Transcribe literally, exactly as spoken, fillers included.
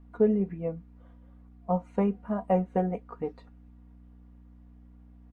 equilibrium of vapor over liquid.